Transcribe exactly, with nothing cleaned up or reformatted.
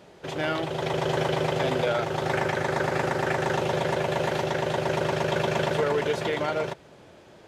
Now, and uh, where we just came out of.